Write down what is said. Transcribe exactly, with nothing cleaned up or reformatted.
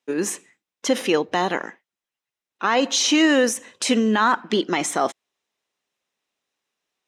choose to feel better. I choose to not beat myself